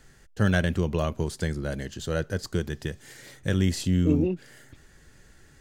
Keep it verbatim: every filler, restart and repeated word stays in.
turn that into a blog post, things of that nature. So that, that's good that you, at least you mm-hmm.